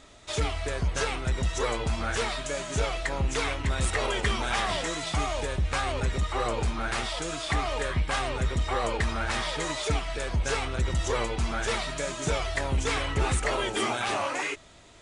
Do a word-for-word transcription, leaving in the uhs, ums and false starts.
Shoot that thing like a pro, man. She back it up on me, I'm like, oh man. Shorty shoot that thing like a pro, man. Shorty shoot that thing like a pro, man. Shorty shoot that thing like a pro, man. She back it up on me, I'm like, oh man.